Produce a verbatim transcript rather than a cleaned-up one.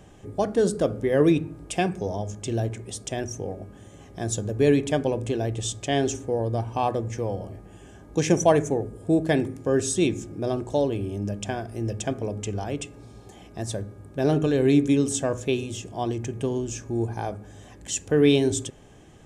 What does the Berry Temple of Delight stand for? Answer. The Berry Temple of Delight stands for the heart of joy. Question forty-four. Who can perceive melancholy in the, in the Temple of Delight? Answer. Melancholy reveals her face only to those who have experienced